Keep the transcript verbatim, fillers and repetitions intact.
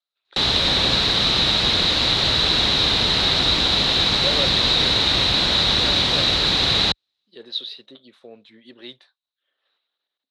Il y a des sociétés qui font du hybride.